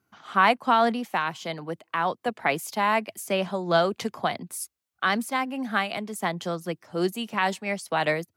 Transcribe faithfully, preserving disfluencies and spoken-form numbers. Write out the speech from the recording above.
High-quality fashion without the price tag. Say hello to Quince. I'm snagging high-end essentials like cozy cashmere sweaters,